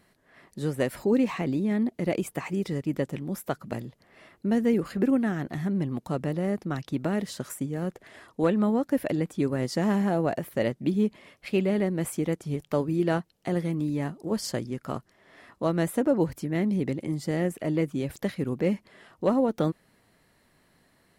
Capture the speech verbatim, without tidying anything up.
جوزيف خوري حاليا رئيس تحرير جريدة المستقبل. ماذا يخبرنا عن أهم المقابلات مع كبار الشخصيات والمواقف التي واجهها وأثرت به خلال مسيرته الطويلة الغنية والشيقة؟ وما سبب اهتمامه بالإنجاز الذي يفتخر به وهو تنظيم